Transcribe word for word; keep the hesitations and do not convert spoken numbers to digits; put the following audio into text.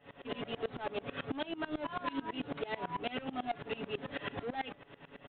dito sa amin. May mga freebies yan. Merong mga freebies. Like,